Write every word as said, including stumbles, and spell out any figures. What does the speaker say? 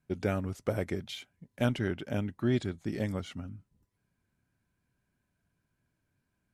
down with baggage, entered and greeted the Englishman.